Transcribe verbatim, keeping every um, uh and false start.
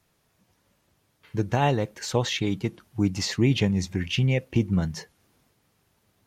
The dialect associated with this region is Virginia Piedmont.